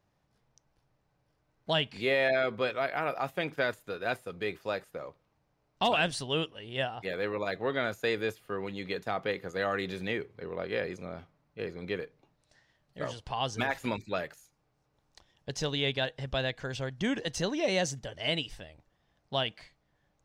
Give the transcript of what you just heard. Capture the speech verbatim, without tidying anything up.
Like, yeah, but I I, I think that's the that's the big flex though. Oh, like, absolutely, yeah. Yeah, they were like, we're gonna save this for when you get top eight because they already just knew. They were like, yeah, he's gonna yeah he's gonna get it. They're so, just positive. Maximum flex. Atelier got hit by that curse art. Dude, Atelier hasn't done anything. Like,